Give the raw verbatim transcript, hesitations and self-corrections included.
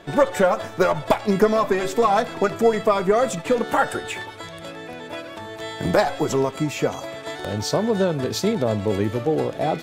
Brook trout, the button come off of his fly, went forty-five yards and killed a partridge. And that was a lucky shot. And some of them that seemed unbelievable were absolutely